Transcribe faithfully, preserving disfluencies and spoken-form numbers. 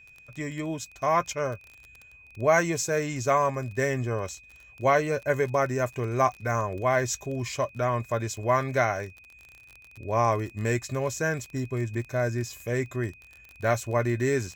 You use torture. Why you say he's armed and dangerous? Why you, everybody have to lock down? Why school shut down for this one guy? Wow, it makes no sense, people. It's because it's fakery. That's what it is.